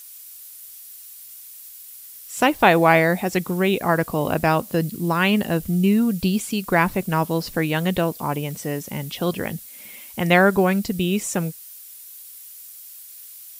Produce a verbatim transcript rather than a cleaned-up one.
Sci-Fi Wire has a great article about the line of new D C graphic novels for young adult audiences and children. And there are going to be some